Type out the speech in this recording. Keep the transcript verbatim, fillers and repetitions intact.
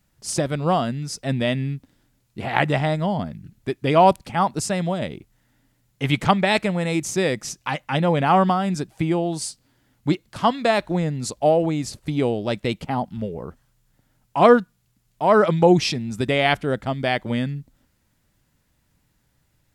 seven runs and then you had to hang on. They all count the same way. If you come back and win eight six, I, I know in our minds it feels we comeback wins always feel like they count more. Our our emotions the day after a comeback win,